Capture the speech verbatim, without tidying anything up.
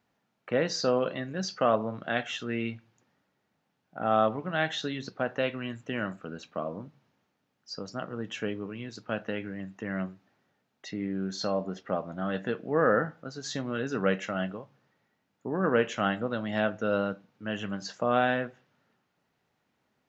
Okay, so in this problem, actually, uh, we're going to actually use the Pythagorean theorem for this problem. So it's not really trig, but we use the Pythagorean theorem to solve this problem. Now, if it were, let's assume it is a right triangle. If it were a right triangle, then we have the measurements five,